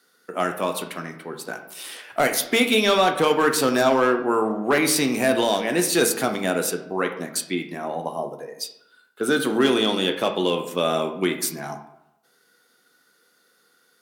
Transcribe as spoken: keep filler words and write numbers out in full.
our thoughts are turning towards that. All right, speaking of October, so now we're we're racing headlong, and it's just coming at us at breakneck speed now, all the holidays, because it's really only a couple of uh, weeks now.